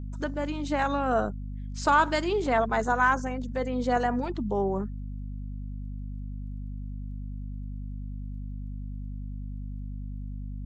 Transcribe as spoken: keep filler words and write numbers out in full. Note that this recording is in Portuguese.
da berinjela, só a berinjela, mas a lasanha de berinjela é muito boa.